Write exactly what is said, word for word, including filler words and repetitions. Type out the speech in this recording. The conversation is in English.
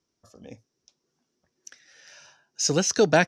for me. So let's go back